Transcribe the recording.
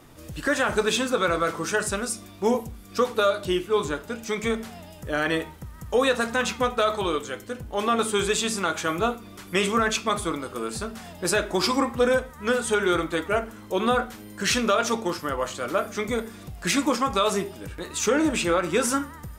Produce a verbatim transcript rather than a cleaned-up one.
Birkaç arkadaşınızla beraber koşarsanız bu çok daha keyifli olacaktır. Çünkü yani o yataktan çıkmak daha kolay olacaktır. Onlarla sözleşirsin akşamdan. Mecburen çıkmak zorunda kalırsın. Mesela koşu gruplarını söylüyorum tekrar. Onlar kışın daha çok koşmaya başlarlar. Çünkü kışın koşmak daha zevklidir. Şöyle de bir şey var. Yazın